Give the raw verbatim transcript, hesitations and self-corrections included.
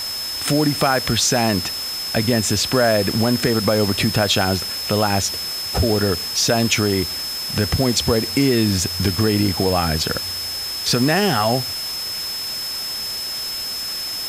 forty-five percent against the spread when favored by over two touchdowns the last quarter century. The point spread is the great equalizer. So now